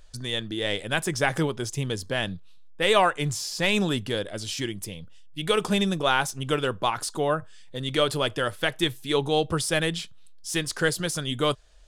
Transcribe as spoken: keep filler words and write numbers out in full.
in the N B A, and that's exactly what this team has been. They are insanely good as a shooting team. If you go to Cleaning the Glass and you go to their box score and you go to like their effective field goal percentage since Christmas and you go